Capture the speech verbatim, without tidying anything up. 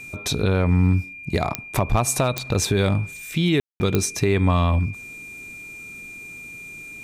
ähm, ja, verpasst hat, dass wir viel über das Thema